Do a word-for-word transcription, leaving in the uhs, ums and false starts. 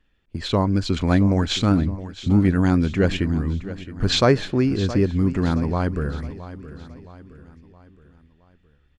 He saw Missus Langmore's son moving around the dressing room, precisely as he had moved around the library.